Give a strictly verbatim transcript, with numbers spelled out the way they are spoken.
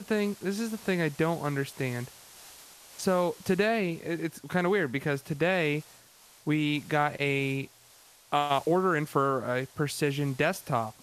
the thing. This is the thing I don't understand. So today, it's kind of weird because today we got a uh, order in for a Precision desktop.